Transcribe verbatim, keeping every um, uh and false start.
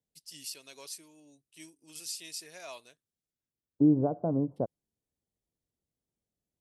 fictício, é um negócio que usa ciência real, né? Exatamente, cara.